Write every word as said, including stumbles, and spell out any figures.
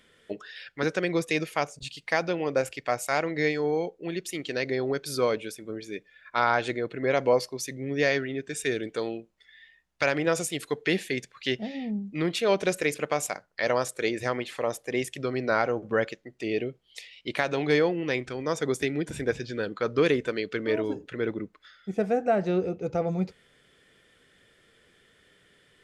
Mas eu também gostei do fato de que cada uma das que passaram ganhou um lip sync, né? Ganhou um episódio, assim, vamos dizer. A Aja ganhou o primeiro, a Bosco o segundo e a Irene o terceiro. Então, pra mim, nossa, assim, ficou perfeito, porque hum. não tinha outras três pra passar. Eram as três, realmente foram as três que dominaram o bracket inteiro. E cada um ganhou um, né? Então, nossa, eu gostei muito, assim, dessa dinâmica. Eu adorei também o primeiro, nossa, primeiro grupo. Isso é verdade, eu, eu, eu tava muito